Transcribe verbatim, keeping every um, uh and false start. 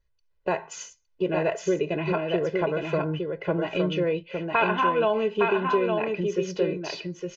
that's you know that's, that's really going to help you, know, you recover really from, help you recover from that injury. From that how, injury. How long have you how, been doing that consistent?